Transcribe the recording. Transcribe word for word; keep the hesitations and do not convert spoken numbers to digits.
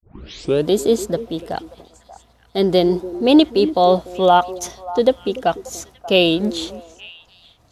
So this is the peacock. And then many people flocked to the peacock's cage